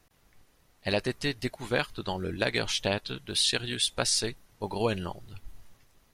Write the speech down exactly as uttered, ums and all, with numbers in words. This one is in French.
Elle a été découverte dans le Lagerstätte de Sirius Passet au Groenland.